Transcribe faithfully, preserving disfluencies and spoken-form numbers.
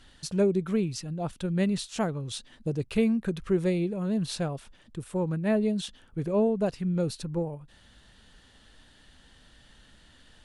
slow degrees and after many struggles, that the king could prevail on himself to form an alliance with all that he most abhorred.